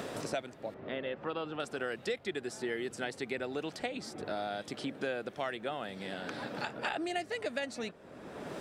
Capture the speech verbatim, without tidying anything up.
the seventh spot. And it, for those of us that are addicted to the series, it's nice to get a little taste uh, to keep the, the party going. Yeah. I, I mean, I think eventually